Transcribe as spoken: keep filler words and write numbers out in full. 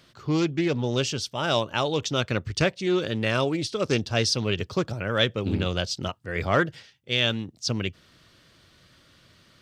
could be a malicious file, and Outlook's not going to protect you. And now we still have to entice somebody to click on it, right? But mm. we know that's not very hard. And somebody